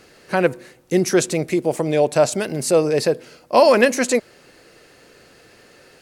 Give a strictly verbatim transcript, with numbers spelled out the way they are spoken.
kind of interesting people from the Old Testament. And so they said, oh, an interesting